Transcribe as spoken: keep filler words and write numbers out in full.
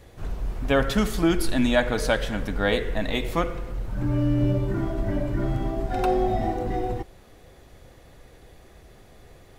There are two flutes in the echo section of the grate, an eight foot